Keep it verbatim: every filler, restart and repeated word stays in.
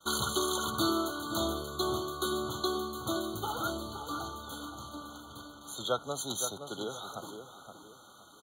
Sıcak nasıl hissettiriyor?